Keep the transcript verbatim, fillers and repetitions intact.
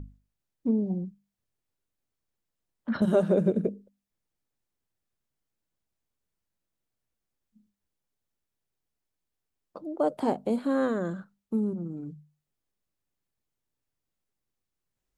Ừ. Cũng có thể ha. Ừ.